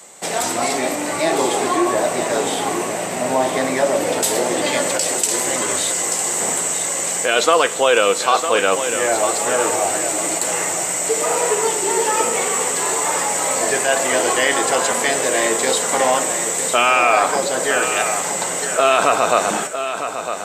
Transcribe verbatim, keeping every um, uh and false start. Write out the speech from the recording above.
You need handles to do that because unlike any other material, you can't touch it with your fingers. Yeah, it's not like Play-Doh, it's yeah, hot it's Play-Doh. Like Play-Doh. Yeah, it's very hot. I did that the other day to touch a fin that I had just put on. Ah. Uh, How's I dare? Uh, uh,